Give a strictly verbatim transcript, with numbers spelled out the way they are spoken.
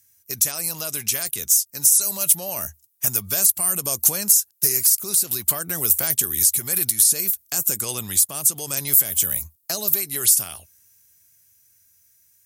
Italian leather jackets, and so much more. And the best part about Quince, they exclusively partner with factories committed to safe, ethical, and responsible manufacturing. Elevate your style